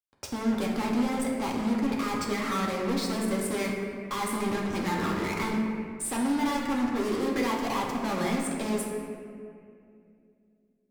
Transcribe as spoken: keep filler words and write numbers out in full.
two gift ideas that you can add to your holiday wish list this year as an indoor playground owner. And something that I completely forgot to add to the list is